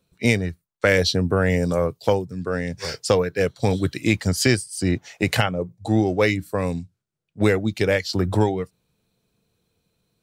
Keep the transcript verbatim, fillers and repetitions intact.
any fashion brand or clothing brand. Right. So at that point with the inconsistency, it kind of grew away from where we could actually grow it.